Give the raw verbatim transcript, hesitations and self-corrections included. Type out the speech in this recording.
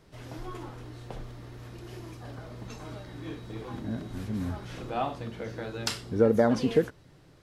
Yeah, a balancing trick right there. Is that a balancing trick?